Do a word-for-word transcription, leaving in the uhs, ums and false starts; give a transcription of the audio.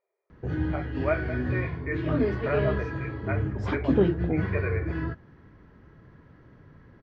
Actualmente es magistrada del Tribunal Supremo de Justicia de Venecia.